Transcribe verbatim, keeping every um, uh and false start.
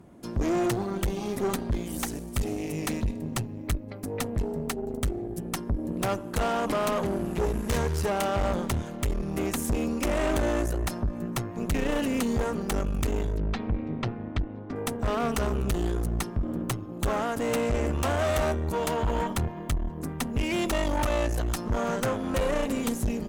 We won't leave on this city. Na kama ungeniacha mimi singeweza, ngeliangamia, angamia. Kwa neema yako nimeweza, maana umenizima.